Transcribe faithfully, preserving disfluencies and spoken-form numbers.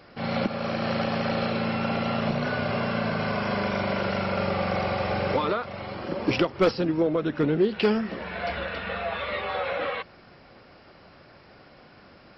Voilà, je le repasse à nouveau en mode économique.